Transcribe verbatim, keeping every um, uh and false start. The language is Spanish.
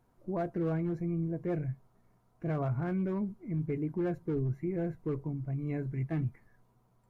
cuatro años en Inglaterra, trabajando en películas producidas por compañías británicas.